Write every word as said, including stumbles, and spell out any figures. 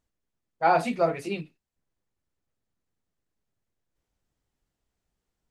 Ah, sí, claro que sí.